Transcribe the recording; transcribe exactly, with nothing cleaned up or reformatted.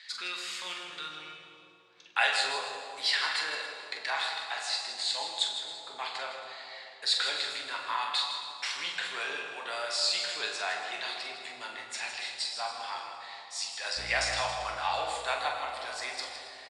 gefunden. Also, ich hatte gedacht, als ich den Song zum Buch gemacht habe, es könnte wie eine Art Prequel oder Sequel sein, je nachdem, wie man den zeitlichen Zusammenhang sieht. Also erst taucht man auf, dann hat man wieder Sehnsucht.